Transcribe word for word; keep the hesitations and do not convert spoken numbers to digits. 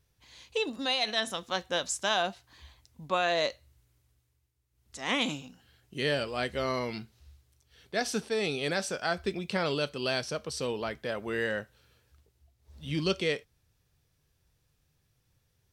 He may have done some fucked up stuff, but dang. Yeah, like, um, that's the thing. And that's, a, I think we kind of left the last episode like that, where you look at